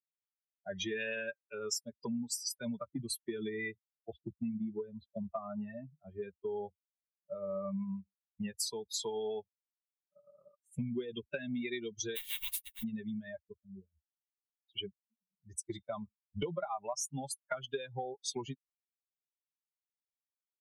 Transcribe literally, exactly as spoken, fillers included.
Takže jsme k tomu systému taky dospěli postupným vývojem spontánně a že je to um, něco, co uh, funguje do té míry dobře, že ani nevíme, jak to funguje. Což je, vždycky říkám, dobrá vlastnost každého složitého